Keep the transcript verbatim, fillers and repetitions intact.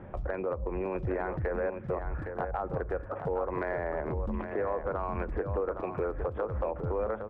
aprendo la community anche verso altre piattaforme che operano nel settore appunto del social software.